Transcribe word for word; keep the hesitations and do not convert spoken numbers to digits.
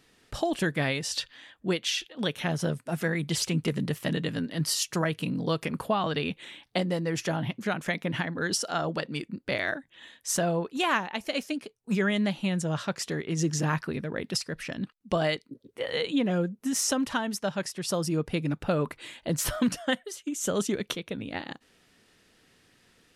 Poltergeist, which like has a, a very distinctive and definitive and, and striking look and quality. And then there's John John Frankenheimer's uh, Wet Mutant Bear. So yeah, I, th- I think You're in the Hands of a Huckster is exactly the right description. But, uh, you know, this, sometimes the huckster sells you a pig and a poke, and sometimes he sells you a kick in the ass.